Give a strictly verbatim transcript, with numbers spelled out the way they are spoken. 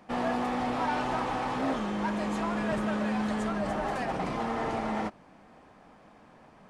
Attenzione, destra tre, attenzione, destra tre.